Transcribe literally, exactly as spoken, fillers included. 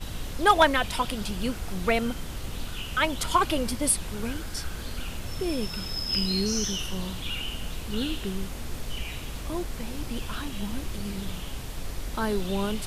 No, I'm not talking to you, Grim. I'm talking to this great, big, beautiful Ruby. Oh, baby, I want you. I want